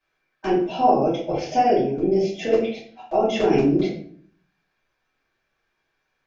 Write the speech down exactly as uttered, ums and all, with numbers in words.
and part of thallium, the stripped are drained.